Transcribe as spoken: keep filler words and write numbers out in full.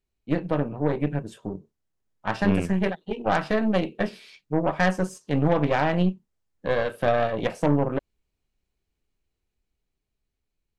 يقدر إن هو يجيبها بسهولة، عشان إمم. تسهّل عليه وعشان ما يبقاش هو حاسس إن هو بيعاني آآ فيحصل له